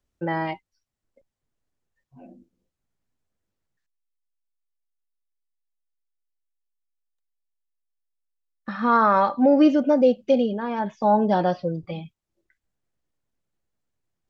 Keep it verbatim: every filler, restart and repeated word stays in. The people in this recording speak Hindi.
है। हाँ, मूवीज उतना देखते नहीं ना यार, सॉन्ग ज्यादा सुनते हैं।